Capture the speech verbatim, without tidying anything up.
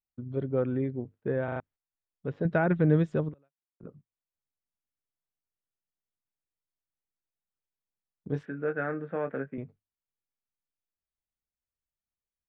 البرجر ليج وبتاع. بس انت عارف ان ميسي افضل لاعب. ميسي دلوقتي عنده سبعة وثلاثين.